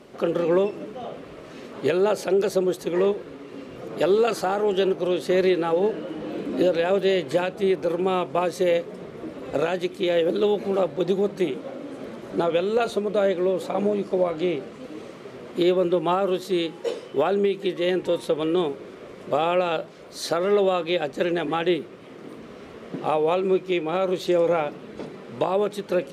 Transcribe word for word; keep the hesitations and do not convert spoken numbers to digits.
ಮುಖಂಡರುಗಳು, ಎಲ್ಲ ಸಂಘ ಸಂಸ್ಥೆಗಳು, ಎಲ್ಲ ಸಾರ್ವಜನಿಕರು ಸೇರಿ ನಾವು ಇದರ ಯಾವುದೇ ಜಾತಿ, ಧರ್ಮ, ಭಾಷೆ, ರಾಜಕೀಯ ಇವೆಲ್ಲವೂ ಕೂಡ ಬದಿಗೊತ್ತಿ ನಾವೆಲ್ಲ ಸಮುದಾಯಗಳು ಸಾಮೂಹಿಕವಾಗಿ ಈ ಒಂದು ಮಹರ್ಷಿ ವಾಲ್ಮೀಕಿ ಜಯಂತ್ಯೋತ್ಸವವನ್ನು ಬಹಳ ಸರಳವಾಗಿ ಆಚರಣೆ ಮಾಡಿ ಆ ವಾಲ್ಮೀಕಿ ಮಹರ್ಷಿಯವರ ಭಾವಚಿತ್ರಕ್ಕೆ